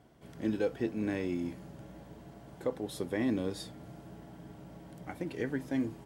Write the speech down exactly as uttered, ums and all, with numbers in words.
Ended up hitting a couple savannas. I think everything